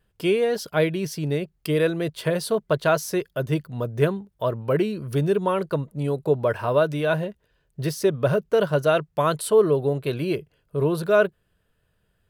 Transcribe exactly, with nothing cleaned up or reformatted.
KSIDC ने केरल में छः सौ पचास से अधिक मध्यम और बड़ी विनिर्माण कंपनियों को बढ़ावा दिया है, जिससे बहत्तर हजार पाँच सौ लोगों के लिए रोजगार